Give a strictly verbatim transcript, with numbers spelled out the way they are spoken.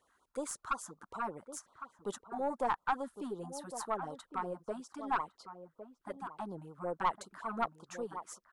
This puzzled the pirates, but all their other feelings were swallowed by a base delight that the enemy were about to come up the trees,